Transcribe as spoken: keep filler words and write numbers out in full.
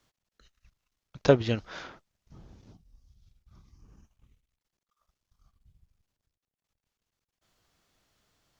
Tabii canım.